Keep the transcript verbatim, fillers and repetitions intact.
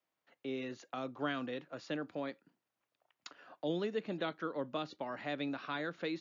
is uh, grounded, a center point. Only the conductor or bus bar having the higher phase